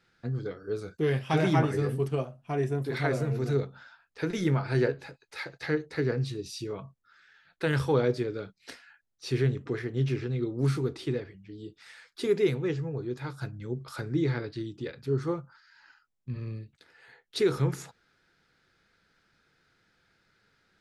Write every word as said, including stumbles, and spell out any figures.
男主的儿子，对，哈利哈里森福特，哈里森对哈里森福特，他立马他燃他他他他燃起了希望，但是后来觉得其实你不是，你只是那个无数个替代品之一。这个电影为什么我觉得它很牛很厉害的这一点，就是说，嗯，这个很符